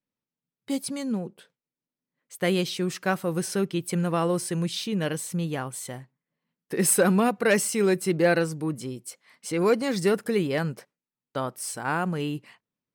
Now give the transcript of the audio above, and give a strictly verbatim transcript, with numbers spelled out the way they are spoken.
«Пять минут». Стоящий у шкафа высокий темноволосый мужчина рассмеялся. «Ты сама просила тебя разбудить. Сегодня ждет клиент. Тот самый,